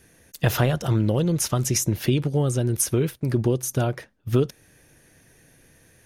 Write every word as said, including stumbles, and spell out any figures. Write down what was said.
Er feiert am neunundzwanzigsten Februar seinen zwölften Geburtstag, wird